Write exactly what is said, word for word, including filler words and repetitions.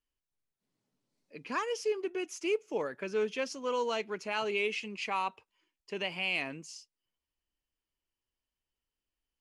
It kind of seemed a bit steep for it because it was just a little like retaliation chop to the hands.